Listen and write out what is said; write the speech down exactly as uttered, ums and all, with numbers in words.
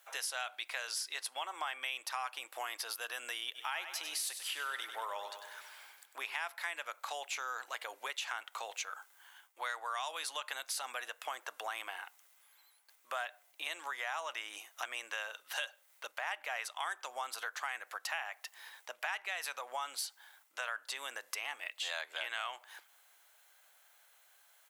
this up because it's one of my main talking points is that in the I T security world, we have kind of a culture, like a witch hunt culture, where we're always looking at somebody to point the blame at. But in reality, I mean, the, the, the bad guys aren't the ones that are trying to protect. The bad guys are the ones that are doing the damage, yeah, exactly. You know?